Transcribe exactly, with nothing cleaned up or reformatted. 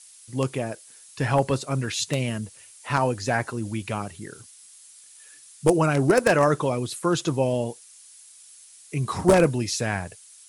look at to help us understand how exactly we got here. But when I read that article, I was first of all incredibly sad